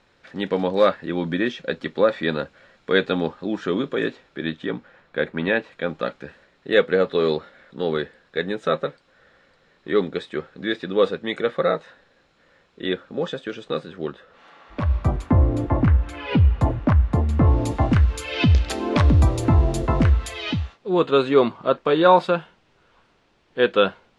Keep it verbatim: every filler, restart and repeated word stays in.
не помогла его уберечь от тепла фена, поэтому лучше выпаять перед тем, как менять контакты. Я приготовил новый конденсатор емкостью двести двадцать микрофарад и мощностью шестнадцать вольт. Вот разъем отпаялся. Это